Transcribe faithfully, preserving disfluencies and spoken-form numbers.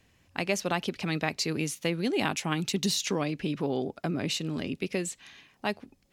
I guess what I keep coming back to is they really are trying to destroy people emotionally because, like,